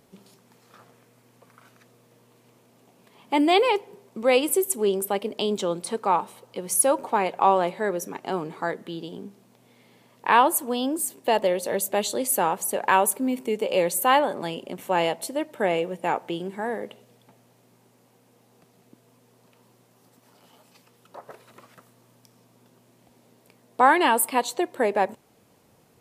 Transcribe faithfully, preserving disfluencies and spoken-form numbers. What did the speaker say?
And then it raised its wings like an angel and took off. It was so quiet all I heard was my own heart beating. Owls' wings' feathers are especially soft, so owls can move through the air silently and fly up to their prey without being heard. Barn owls catch their prey by